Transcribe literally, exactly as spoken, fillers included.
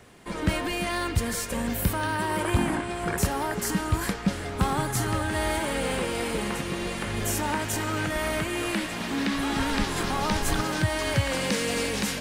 Maybe I'm just done fighting. It's all too, all too late. It's all too late.